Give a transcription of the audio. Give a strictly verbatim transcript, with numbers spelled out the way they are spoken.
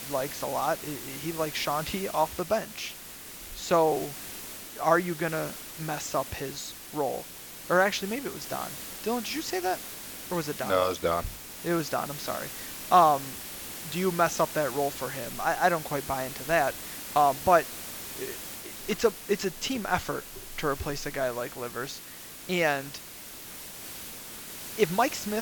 likes a lot. He likes Shanti off the bench. So are you going to mess up his role? Or actually, maybe it was Don. Dylan, did you say that? Or was it Don? No, it was Don. It was Don. I'm sorry. Um, do you mess up that role for him? I, I don't quite buy into that. Um, but it's a it's a team effort to replace a guy like Livers. And if Mike Smith